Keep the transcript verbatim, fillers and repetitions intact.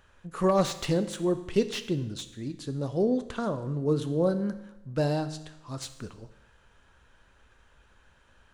Cross tents were pitched in the streets, and the whole town was one vast hospital.